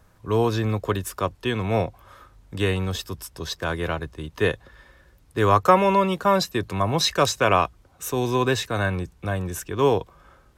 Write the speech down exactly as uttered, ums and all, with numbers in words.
老人の孤立化っていうのも原因の一つとして挙げられていて、で若者に関して言うと、まあ、もしかしたら想像でしかない、ないんですけど、